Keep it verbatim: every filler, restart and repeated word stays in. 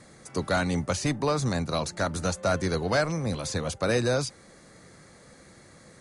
tocant impassibles mentre els caps d'estat i de govern i les seves parelles